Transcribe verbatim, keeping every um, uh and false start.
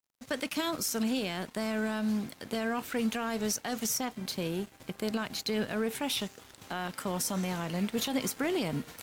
But the council here, they're um, they're offering drivers over seventy if they'd like to do a refresher uh, course on the island, which I think is brilliant.